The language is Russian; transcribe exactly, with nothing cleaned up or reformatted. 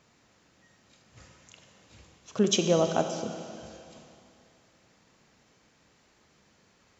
Включи геолокацию.